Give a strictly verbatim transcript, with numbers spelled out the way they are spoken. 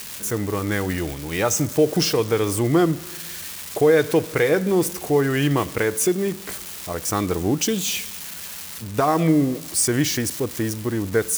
decembru, a ne u junu. Ja sam pokušao da razumem koja je to prednost koju ima predsednik Aleksandar Vučić da mu se više isplate izbori u decembru